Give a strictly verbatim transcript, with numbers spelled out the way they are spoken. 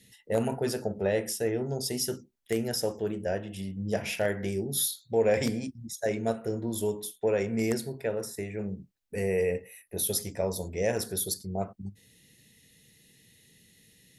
É uma coisa complexa. Eu não sei se eu tenho essa autoridade de me achar Deus por aí e sair matando os outros por aí, mesmo que elas sejam é, pessoas que causam guerras, pessoas que matam.